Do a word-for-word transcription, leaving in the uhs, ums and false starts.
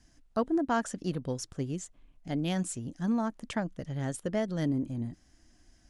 Open the box of eatables, please, and Nancy unlocked the trunk that has the bed linen in it.